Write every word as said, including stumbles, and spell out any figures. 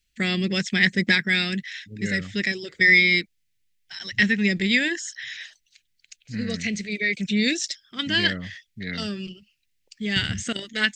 from, like what's my ethnic background, because I Yeah. feel like I look very uh, like ethnically ambiguous. So people Mm. tend to be very confused on that. Yeah. Yeah. Um, yeah, so that's